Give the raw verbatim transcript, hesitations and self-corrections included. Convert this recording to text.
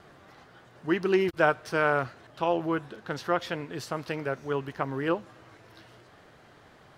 We believe that uh, tall wood construction is something that will become real.